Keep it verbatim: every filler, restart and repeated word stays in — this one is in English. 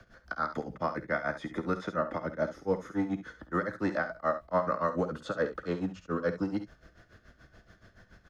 Apple Podcasts. You can listen to our podcast for free directly at our on our website page directly.